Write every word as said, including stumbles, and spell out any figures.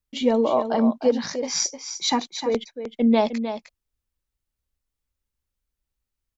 o ymgyrch y siartwyr uned.